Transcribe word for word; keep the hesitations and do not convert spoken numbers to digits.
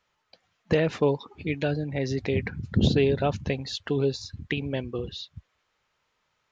Therefore, he doesn't hesitate to say rough things to his team members.